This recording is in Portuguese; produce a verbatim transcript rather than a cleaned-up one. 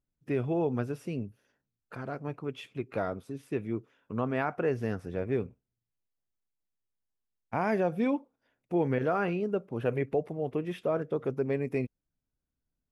Terror, mas assim, caraca, como é que eu vou te explicar? Não sei se você viu. O nome é A Presença, já viu? Ah, já viu? Pô, melhor ainda, pô. Já me poupa um montão de história, então, que eu também não entendi.